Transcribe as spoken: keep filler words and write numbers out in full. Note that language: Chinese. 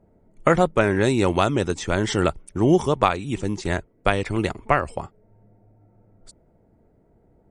而他本人也完美的诠释了如何把一分钱掰成两半花。